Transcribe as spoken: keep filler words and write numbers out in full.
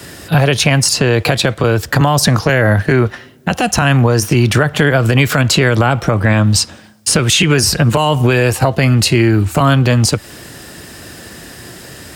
I had a chance to catch up with Kamal Sinclair, who at that time was the director of the New Frontier lab programs. So she was involved with helping to fund and support